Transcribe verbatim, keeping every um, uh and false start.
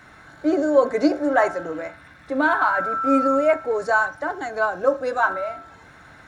ပြည်သူကိုဂတိပြုလိုက်သလိုပဲကျမဟာဒီပြည်သူရဲ့ကိုစားတတ်နိုင်တော့လုပ်ပေးပါမယ်